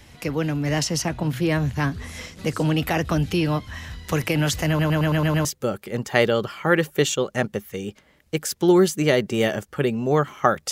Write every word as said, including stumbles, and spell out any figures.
que bueno, me das esa confianza de comunicar contigo porque nos tenemos. This book, entitled Heartificial Empathy, explores the idea of putting more heart